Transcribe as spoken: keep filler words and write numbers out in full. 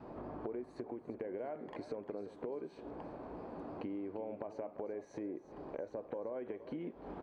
por esse circuito integrado, que são transistores, que vão passar por esse, essa toroide aqui,